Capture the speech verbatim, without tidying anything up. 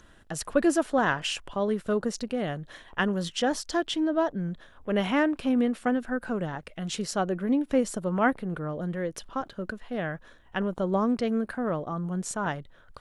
As quick as a flash, Polly focused again and was just touching the button when a hand came in front of her Kodak and she saw the grinning face of a Marken girl under its pot hook of hair and with a long dangling curl on one side,